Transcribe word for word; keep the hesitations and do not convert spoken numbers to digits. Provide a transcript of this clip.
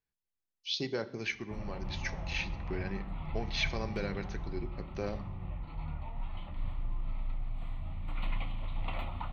Şey bir arkadaş grubum vardı. Biz çok kişiydik böyle hani on kişi falan beraber takılıyorduk. Hatta